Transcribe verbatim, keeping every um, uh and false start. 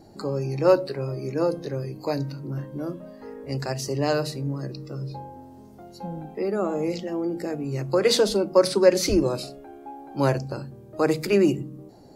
y el otro, y el otro, y cuántos más, ¿no? Encarcelados y muertos. Sí. Pero es la única vía. Por eso son por subversivos muertos, por escribir.